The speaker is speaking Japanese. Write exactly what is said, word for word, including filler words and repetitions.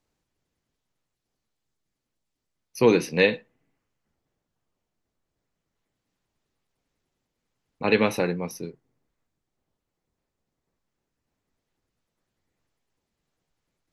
そうですね。あります、あります。